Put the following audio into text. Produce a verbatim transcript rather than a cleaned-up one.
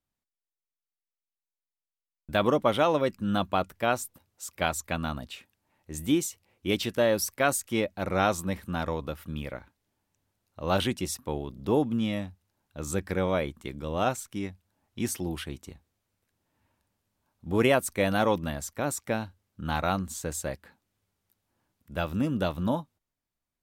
Добро пожаловать на подкаст «Сказка на ночь». Здесь я читаю сказки разных народов мира. Ложитесь поудобнее, закрывайте глазки и слушайте. Бурятская народная сказка «Наран-сесек». Давным-давно